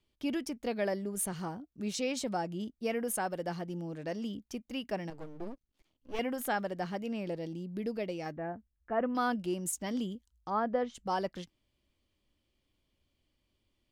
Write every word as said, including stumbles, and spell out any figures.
ಕಿರುಚಿತ್ರಗಳಲ್ಲೂ ಸಹ, ವಿಶೇಷವಾಗಿ ಎರಡು ಸಾವಿರದ ಹದಿಮೂರರಲ್ಲಿ ಚಿತ್ರೀಕರಣಗೊಂಡು, ಎರಡು ಸಾವಿರದ ಹದಿನೇಳರಲ್ಲಿ ಬಿಡುಗಡೆಯಾದ ಕರ್ಮ ಗೇಮ್ಸ್‌ನಲ್ಲಿ ಆದರ್ಶ್ ಬಾಲಕೃಷ್ಣ